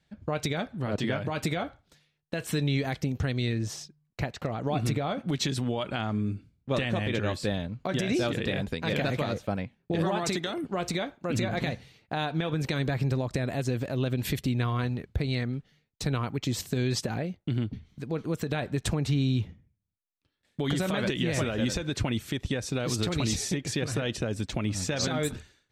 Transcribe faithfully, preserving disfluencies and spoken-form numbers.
Right to go? Right, right to go. go. Right to go? That's the new acting premier's catchcry. Right mm-hmm. to go? Which is what um, well, Dan copied Andrews. it off Dan. Oh, yes. did he? That was yeah, a Dan yeah. thing. Yeah, okay, that's okay. why it's funny. Well, yeah. right, right to, to go? Right to go? Right to mm-hmm. go? Okay. Uh, Melbourne's going back into lockdown as of eleven fifty-nine p.m. tonight, which is Thursday. Mm-hmm. What, what's the date? The twenty... Well, you faked it yesterday. Yeah. You said the twenty-fifth yesterday. It was the twenty-sixth yesterday. Today's the twenty-seventh. So